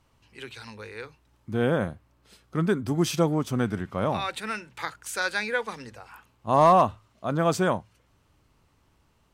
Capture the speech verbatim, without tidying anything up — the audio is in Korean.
이렇게 하는 거예요. 네. 그런데 누구시라고 전해드릴까요? 아, 저는 박 사장이라고 합니다. 아, 안녕하세요.